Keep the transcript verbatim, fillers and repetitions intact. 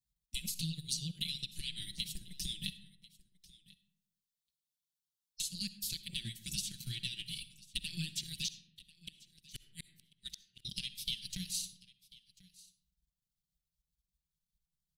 The installer was already on the primary before we cloned it. Select secondary for the server identity, and now enter the I P address.